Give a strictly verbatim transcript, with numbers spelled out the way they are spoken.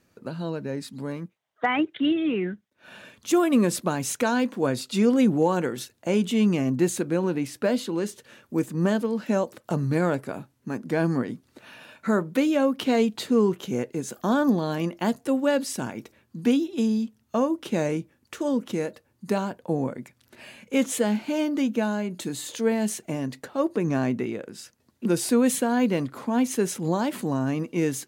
the holidays bring. Thank you. Joining us by Skype was Julie Waters, Aging and Disability Specialist with Mental Health America, Montgomery. Her B O K Toolkit is online at the website B E O K toolkit dot org. It's a handy guide to stress and coping ideas. The Suicide and Crisis Lifeline is